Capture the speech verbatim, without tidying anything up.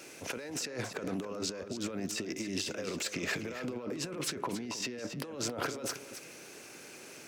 konferencije, kad nam dolaze uzvanici iz europskih gradova, iz Europske komisije, dolaze na Hrvatska